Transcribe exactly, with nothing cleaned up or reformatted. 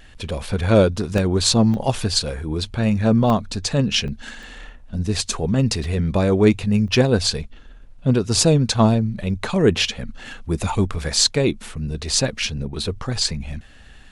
Didov had heard that there was some officer who was paying her marked attention, and this tormented him by awakening jealousy, and at the same time encouraged him with the hope of escape from the deception that was oppressing him.